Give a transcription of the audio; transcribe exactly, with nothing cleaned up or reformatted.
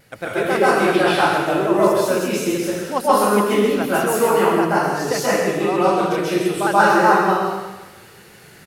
Perché i dati rilasciati dall'Euro Statistics mostrano che l'inflazione è aumentata del sette virgola otto per cento su base annua